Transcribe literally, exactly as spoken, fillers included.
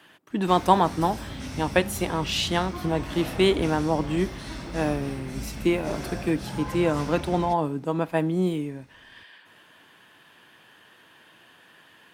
plus de vingt ans maintenant et en fait, c'est un chien qui m'a griffé et m'a mordu. Heu, c'était un truc, heu, qui était un vrai tournant, heu, dans ma famille et heu